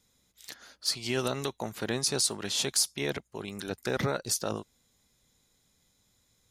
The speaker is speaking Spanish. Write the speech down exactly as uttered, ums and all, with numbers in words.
Siguió dando conferencias sobre Shakespeare por Inglaterra, Estados Unidos.